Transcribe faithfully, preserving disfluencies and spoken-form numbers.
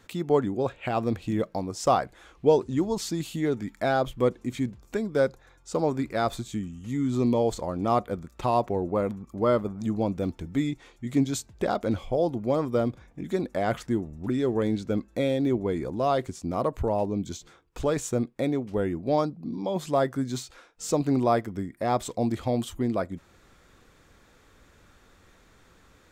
keyboard, you will have them here on the side. Well, you will see here the apps, but if you think that some of the apps that you use the most are not at the top or where wherever you want them to be, you can just tap and hold one of them and you can actually rearrange them any way you like. It's not a problem. Just place them anywhere you want. Most likely just something like the apps on the home screen, like you